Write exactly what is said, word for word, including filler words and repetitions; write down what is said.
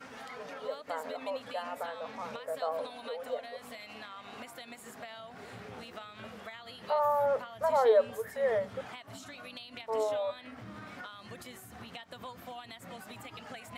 Well, there's been many things. Um, myself, along with my daughters, and um, Mister and Missus Bell, we've um, rallied with politicians to have the street renamed after Sean, um, which is we got the vote for, and that's supposed to be taking place now.